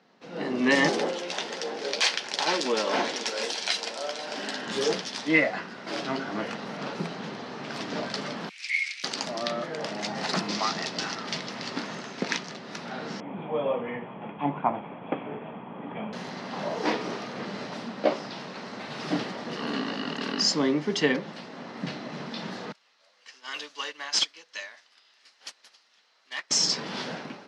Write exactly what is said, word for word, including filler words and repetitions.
And then I will. Yeah, I'm coming. Are mine. Well over here. I'm coming. Swing for two. Can the Undo Blade Master get there? Next.